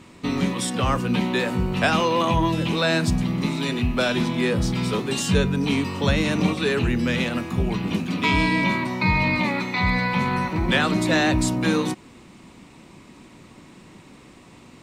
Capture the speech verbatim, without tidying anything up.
We were starving to death. How long it lasted was anybody's guess. So they said the new plan was every man according to need. Now the tax bills